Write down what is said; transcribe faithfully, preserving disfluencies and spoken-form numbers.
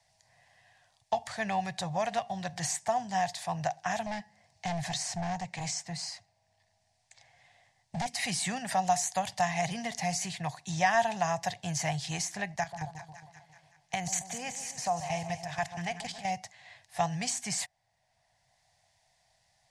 Opgenomen te worden onder de standaard van de arme en versmade Christus. Dit visioen van La Storta herinnert hij zich nog jaren later in zijn geestelijk dagboek. En steeds zal hij met de hardnekkigheid van mystisch